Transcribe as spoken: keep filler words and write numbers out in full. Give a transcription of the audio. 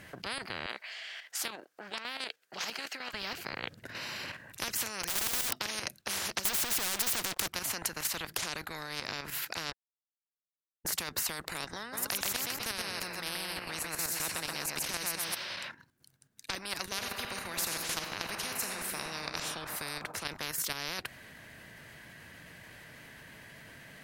a burger. So why why go through all the effort? Absolutely. Well, I, as a sociologist, I would put this into the sort of category of um, to absurd problems. I think the, the main reason this is happening is because, I mean, a lot of people who are sort of health advocates and who follow a whole food, plant-based diet